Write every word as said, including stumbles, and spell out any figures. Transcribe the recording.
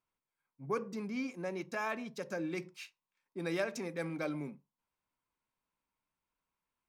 Mboddi ndi nani taari catal lekki, ina yaltini ɗemngal mum.